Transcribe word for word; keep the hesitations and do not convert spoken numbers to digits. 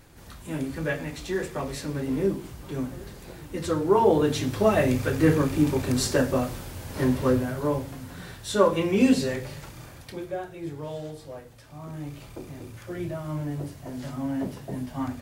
You know, you come back next year, it's probably somebody new doing it. It's a role that you play, but different people can step up and play that role. So in music, we've got these roles like tonic and predominant and dominant and tonic.